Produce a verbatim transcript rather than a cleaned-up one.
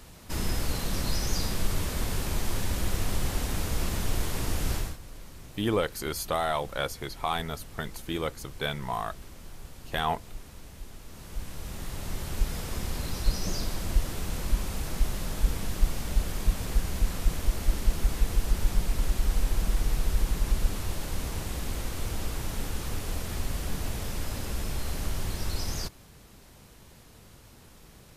Felix is styled as His Highness Prince Felix of Denmark, Count.